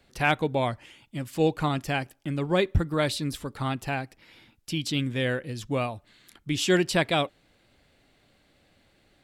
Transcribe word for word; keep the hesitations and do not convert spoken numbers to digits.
tackle bar, and full contact, and the right progressions for contact teaching there as well. Be sure to check out